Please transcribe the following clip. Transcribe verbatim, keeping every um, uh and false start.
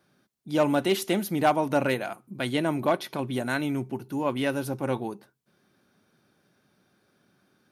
I al mateix temps mirava al darrere, veient amb goig que el vianant inoportú havia desaparegut.